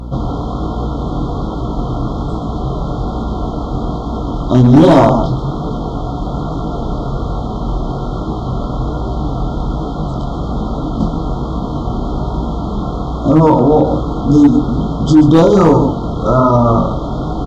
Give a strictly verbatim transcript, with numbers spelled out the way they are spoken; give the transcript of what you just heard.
And yet, I don't know, the Judeo uh,